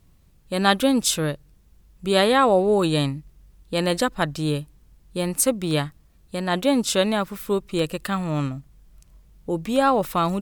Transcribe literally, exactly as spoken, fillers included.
Yɛn adwenkyerɛ, beae a wɔwoo yɛn, yɛn agyapadeɛ, yɛn tebea, yɛn adwenkyerɛ ne afoforo pii ɛkeka ho no. Obiara wɔfa ho